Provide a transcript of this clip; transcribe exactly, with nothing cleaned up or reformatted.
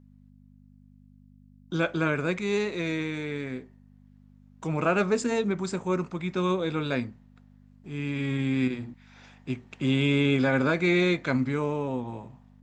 La, la verdad que eh, como raras veces me puse a jugar un poquito el online. Y, y- y la verdad que cambió.